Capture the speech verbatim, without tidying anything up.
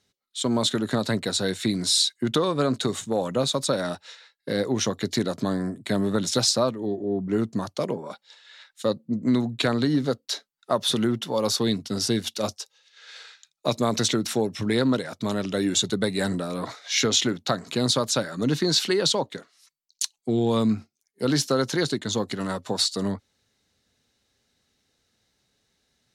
som man skulle kunna tänka sig finns utöver en tuff vardag så att säga, eh, orsaker till att man kan bli väldigt stressad och, och bli utmattad då, va? För att nog kan livet absolut vara så intensivt att, att man till slut får problem med det, att man eldar ljuset i bägge ändar och kör slut tanken så att säga. Men det finns fler saker. Och um, jag listade tre stycken saker i den här posten och